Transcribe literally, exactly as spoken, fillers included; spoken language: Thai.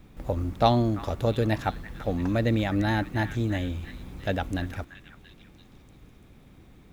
ผมต้องขอโทษด้วยนะครับผมไม่ได้มีอำนาจหน้าที่ในระดับนั้นครับ